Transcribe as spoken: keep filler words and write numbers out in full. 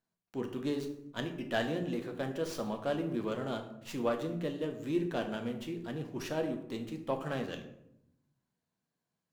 पुर्तुगेज आनी इटालियन लेखकांच्या समकालीन विवरणांत शिवाजीन केल्ल्या वीर कारनाम्यांची आनी हुशार युक्तेंची तोखणाय जाली